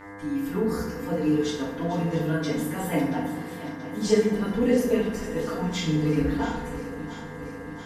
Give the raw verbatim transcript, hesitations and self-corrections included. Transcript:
Die Flucht von der Illustratorin Francesca Semper ist ein Literaturexperte der Kunstschule gebracht.